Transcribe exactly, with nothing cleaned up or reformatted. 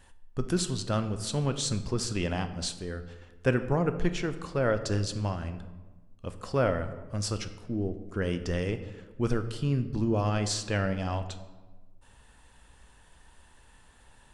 But this was done with so much simplicity and atmosphere that it brought a picture of Clara to his mind, of Clara on such a cool gray day, with her keen blue eyes staring out.